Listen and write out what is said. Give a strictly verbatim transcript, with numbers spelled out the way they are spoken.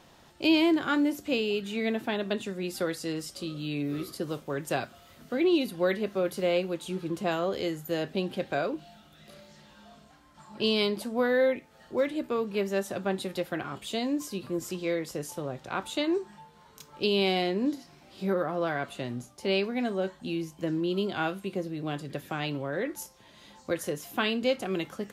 And on this page, you're going to find a bunch of resources to use to look words up. We're going to use Word Hippo today, which you can tell is the pink hippo. And to Word, Word Hippo gives us a bunch of different options. So you can see here it says select option. And here are all our options. Today we're going to look use the meaning of because we want to define words. Where it says find it, I'm going to click